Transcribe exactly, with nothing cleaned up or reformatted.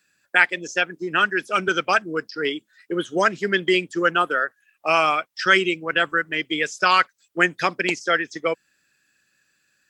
back in the seventeen hundreds under the buttonwood tree. It was one human being to another, uh, trading whatever it may be, a stock. When companies started to go